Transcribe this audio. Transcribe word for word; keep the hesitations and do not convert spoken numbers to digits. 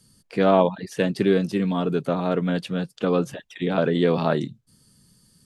क्या भाई, century venturi मार देता हर मैच में, डबल सेंचुरी आ रही है भाई।